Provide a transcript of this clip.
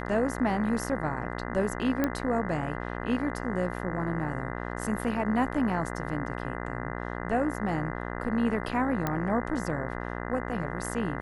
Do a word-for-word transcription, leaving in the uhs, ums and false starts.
Those men who survived, those eager to obey, eager to live for one another, since they had nothing else to vindicate them, those men could neither carry on nor preserve what they had received.